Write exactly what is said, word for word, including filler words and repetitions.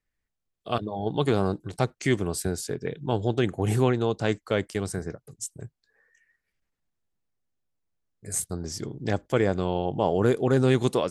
あの、まあ、けどあの、卓球部の先生で、まあ本当にゴリゴリの体育会系の先生だったんですね。です、なんですよ。でやっぱりあの、まあ俺、俺の言うことは